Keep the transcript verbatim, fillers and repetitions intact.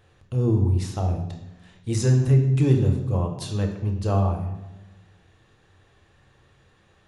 Oh, he sighed, isn't it good of God to let me die?